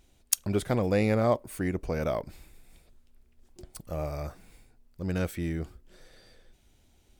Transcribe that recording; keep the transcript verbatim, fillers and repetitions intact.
I'm just kind of laying it out for you to play it out. Uh, let me know if you